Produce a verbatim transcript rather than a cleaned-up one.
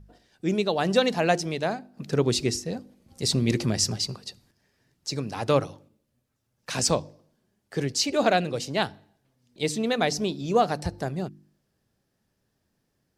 의미가 완전히 달라집니다. 한번 들어보시겠어요? 예수님이 이렇게 말씀하신 거죠. 지금 나더러 가서 그를 치료하라는 것이냐? 예수님의 말씀이 이와 같았다면